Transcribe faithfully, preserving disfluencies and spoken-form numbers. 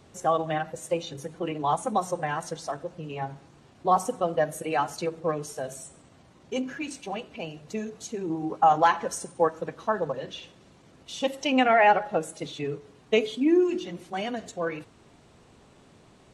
skeletal manifestations, including loss of muscle mass or sarcopenia, loss of bone density, osteoporosis, increased joint pain due to uh, lack of support for the cartilage, shifting in our adipose tissue, the huge inflammatory